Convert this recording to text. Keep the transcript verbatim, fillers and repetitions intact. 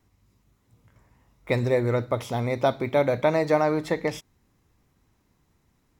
કેન્દ્રીય વિરોધ પક્ષના નેતા પીટર ડટને જણાવ્યું છે કે